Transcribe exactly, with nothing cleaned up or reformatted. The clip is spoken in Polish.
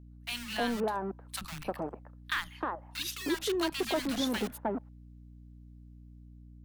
England, England cokolwiek. cokolwiek. Ale, Ale jeśli na przykład jedziemy do Szwajcarii,